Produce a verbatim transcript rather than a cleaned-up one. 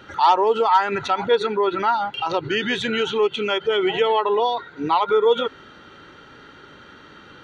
ఆ రోజు ఆయన చంపేసిన రోజున అసలు బీబీసీ న్యూస్లో వచ్చిందైతే విజయవాడలో నలభై రోజులు